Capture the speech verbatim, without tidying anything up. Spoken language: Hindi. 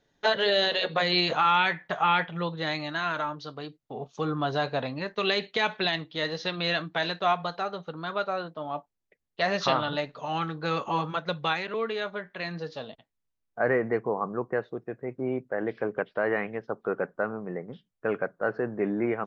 अरे अरे भाई, आठ आठ लोग जाएंगे ना आराम से भाई। फुल मजा करेंगे तो लाइक क्या प्लान किया? जैसे मेरा पहले तो आप बता दो, फिर मैं बता देता हूँ। आप कैसे हाँ चलना, हाँ। लाइक ऑन और मतलब बाय रोड या फिर ट्रेन से चलें? अरे देखो, हम लोग क्या सोचे थे कि पहले कलकत्ता जाएंगे, सब कलकत्ता में मिलेंगे। कलकत्ता से दिल्ली हम